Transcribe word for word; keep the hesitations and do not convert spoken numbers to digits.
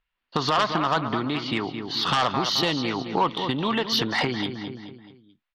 Teẓra-ten ɣa ddunit-iw, sxerb ussan-iw, ur d-tennu la tsemmeḥ-iyi.